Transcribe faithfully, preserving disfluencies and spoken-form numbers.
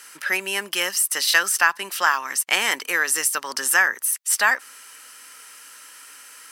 premium gifts to show-stopping flowers, and irresistible desserts. Start